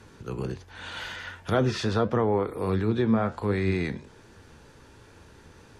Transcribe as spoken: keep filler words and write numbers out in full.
dogoditi. Radi se zapravo o ljudima koji